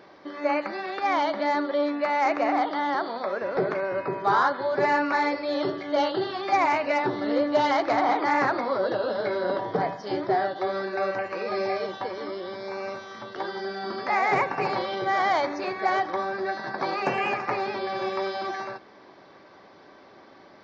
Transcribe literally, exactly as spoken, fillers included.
తెలియగ మృగగణములు వాగురమని తెలియగ మృగగణములు ఖచ్చితగులు రీతి ఖచ్చితగులు